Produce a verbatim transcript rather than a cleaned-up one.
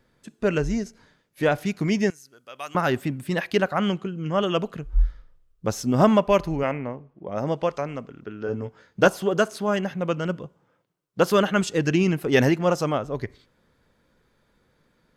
سوبر لذيذ. في في كوميديانز بعد معي في فيني احكي لك عنهم كل من هلا لبكره، بس انه اهم بارت هو عنا واهم بارت عنا بال انه ذاتس ذاتس واي نحن بدنا نبقى ذاتس واي نحن مش قادرين. يعني هذيك مره سمعت اوكي